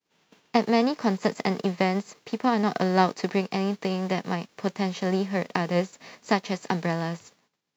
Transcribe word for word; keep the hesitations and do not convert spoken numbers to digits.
at many concerts and events people are not allowed to bring anything that might potentially hurt others such as umbrellas